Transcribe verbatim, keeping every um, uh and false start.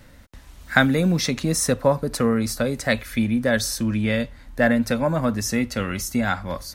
حمله موشکی سپاه به تروریست‌های تکفیری در سوریه در انتقام حادثه تروریستی اهواز